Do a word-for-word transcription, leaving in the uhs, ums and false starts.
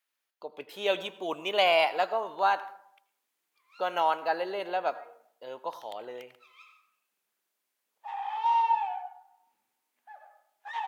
ก็ไปเที่ยวญี่ปุ่นนี่แหละแล้วก็แบบว่าก็นอนกันเล่นๆแล้วแบบเออก็ขอเลย